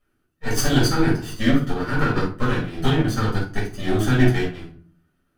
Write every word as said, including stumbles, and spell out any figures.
Et selle sagedasti juhtuva nädalalt paremini toime saada, tehti jõusaali trenni.